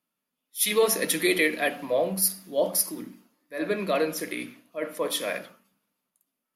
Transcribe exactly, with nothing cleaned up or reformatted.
She was educated at Monk's Walk School, Welwyn Garden City, Hertfordshire.